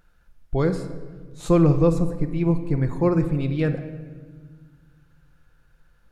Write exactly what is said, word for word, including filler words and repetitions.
pues son los dos adjetivos que mejor definirían